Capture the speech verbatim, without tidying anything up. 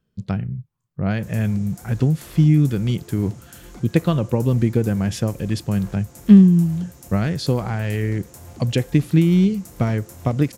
time, right? And I don't feel the need to to take on a problem bigger than myself at this point in time, mm. right? So I objectively, by public